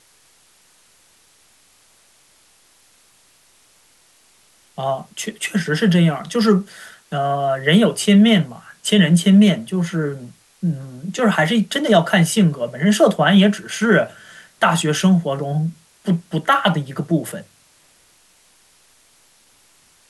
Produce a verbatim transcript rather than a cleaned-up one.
啊，确确实是这样，就是，呃，人有千面嘛，千人千面，就是，嗯，就是还是真的要看性格。本身社团也只是大学生活中不不大的一个部分。